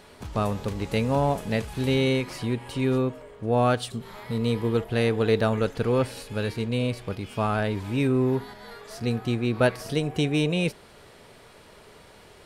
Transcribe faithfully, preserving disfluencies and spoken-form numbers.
Apa untuk ditengok Netflix, YouTube, Watch, ini Google Play boleh download terus pada sini, Spotify, View, Sling T V. But Sling T V ni